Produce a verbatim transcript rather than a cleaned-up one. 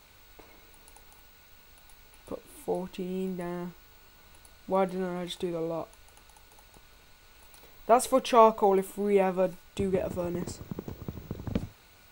Put fourteen there. Why didn't I just do the lot? That's for charcoal if we ever do get a furnace.